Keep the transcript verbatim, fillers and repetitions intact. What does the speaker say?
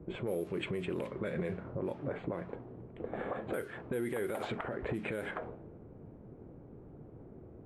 small, which means you're letting in a lot less light. So there we go, that's a Praktica